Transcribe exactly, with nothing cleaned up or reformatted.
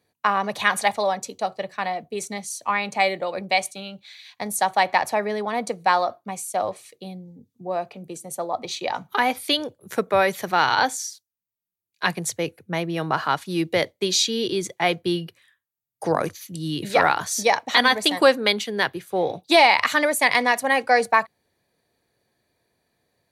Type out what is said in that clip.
um, accounts that I follow on TikTok that are kind of business orientated or investing and stuff like that. So I really want to develop myself in work and business a lot this year. I think for both of us, I can speak maybe on behalf of you, but this year is a big growth year for yeah, us. Yeah, one hundred percent. And I think we've mentioned that before. Yeah, one hundred percent. And that's when it goes back